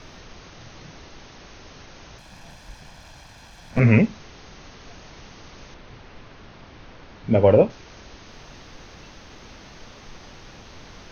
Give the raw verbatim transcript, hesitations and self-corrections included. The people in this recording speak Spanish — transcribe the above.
Ujú. ¿De acuerdo?